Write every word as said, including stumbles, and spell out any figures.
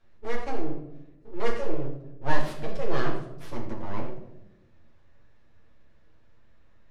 Nothing, nothing was big enough, said the boy.